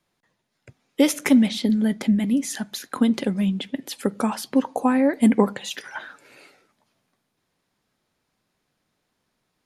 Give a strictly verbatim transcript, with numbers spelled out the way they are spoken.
This commission led to many subsequent arrangements for gospel choir and orchestra.